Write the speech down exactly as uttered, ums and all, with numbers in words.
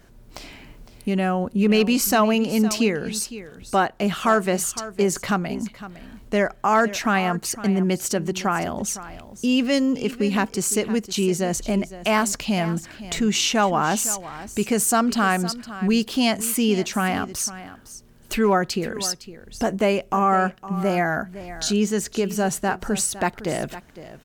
You know, you may be sowing in tears, but a harvest is coming. There are triumphs in the midst of the trials. Even if we have to sit with Jesus and ask him to show us, because sometimes we can't see the triumphs through our tears, but they are there. Jesus gives us that perspective